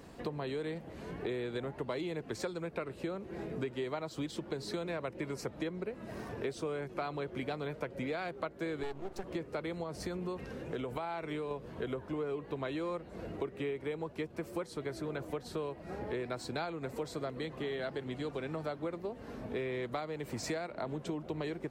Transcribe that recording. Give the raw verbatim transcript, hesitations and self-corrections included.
mayores eh, de nuestro país, en especial de nuestra región, de que van a subir sus pensiones a partir de septiembre. Eso estábamos explicando en esta actividad, es parte de muchas que estaremos haciendo en los barrios, en los clubes de adulto mayor, porque creemos que este esfuerzo, que ha sido un esfuerzo eh, nacional, un esfuerzo también que ha permitido ponernos de acuerdo, eh, va a beneficiar a muchos adultos mayores que